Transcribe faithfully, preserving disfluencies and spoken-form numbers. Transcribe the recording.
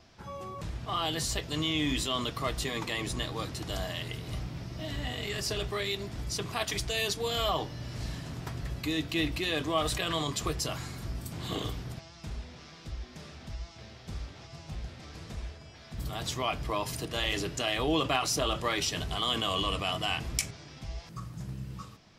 Alright, let's take the news on the Criterion Games Network today. Hey, they're celebrating Saint Patrick's Day as well. Good, good, good. Right, what's going on on Twitter? That's right, Prof. Today is a day all about celebration, and I know a lot about that.